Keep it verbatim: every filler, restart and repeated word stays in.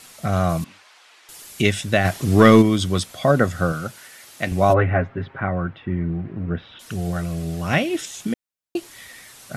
um, if that rose was part of her, and Wally has this power to restore life, maybe?